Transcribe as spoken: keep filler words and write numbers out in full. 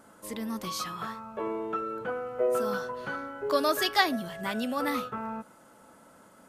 するのでしょう。そう、この世界には何もない。